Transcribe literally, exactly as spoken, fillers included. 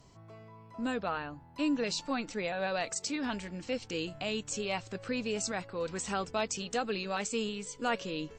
Mobile. English zero point three hundred by two hundred fifty, A T F. The previous record was held by T W I Cs, Likey.